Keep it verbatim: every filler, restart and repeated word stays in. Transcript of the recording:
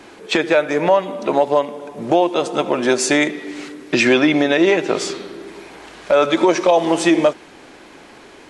që t'ja ndihmon, domethënë, botës në përgjithësi zhvillimin e jetës. Edhe dikush ka mundësi me